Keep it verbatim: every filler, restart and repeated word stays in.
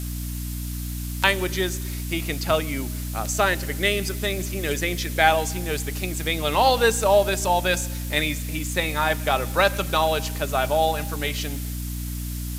languages. He can tell you uh, scientific names of things. He knows ancient battles. He knows the kings of England. All this, all this, all this. And he's, he's saying, I've got a breadth of knowledge because I have all information